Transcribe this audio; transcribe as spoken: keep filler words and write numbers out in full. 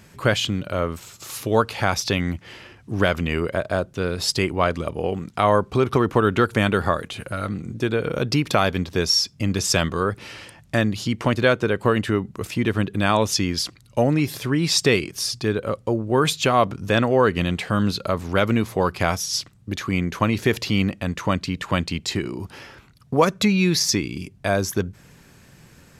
question of forecasting revenue at, at the statewide level. Our political reporter, Dirk Vanderhart, um, did a, a deep dive into this in December. And he pointed out that according to a, a few different analyses, only three states did a, a worse job than Oregon in terms of revenue forecasts between twenty fifteen and twenty twenty-two. What do you see as the